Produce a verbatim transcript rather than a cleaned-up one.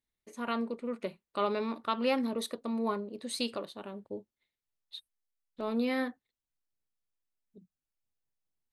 Saranku dulu deh, kalau memang kalian harus ketemuan, itu sih kalau saranku. Soalnya